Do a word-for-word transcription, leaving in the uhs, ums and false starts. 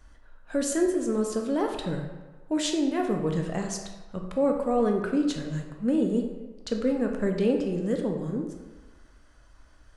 Her senses must have left her, or she never would have asked a poor crawling creature like me to bring up her dainty little ones.